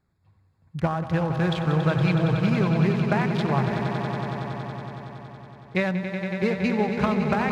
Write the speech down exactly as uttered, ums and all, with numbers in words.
God tells Israel that he will heal his backsliding. And if he will come back